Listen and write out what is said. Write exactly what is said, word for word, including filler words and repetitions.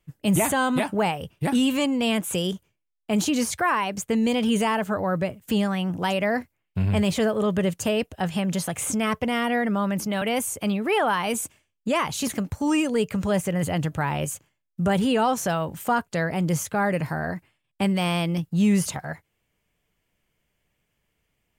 in yeah, some yeah, way, yeah. even Nancy. And she describes the minute he's out of her orbit feeling lighter. Mm-hmm. And they show that little bit of tape of him just like snapping at her at a moment's notice. And you realize, yeah, she's completely complicit in this enterprise. But he also fucked her and discarded her and then used her.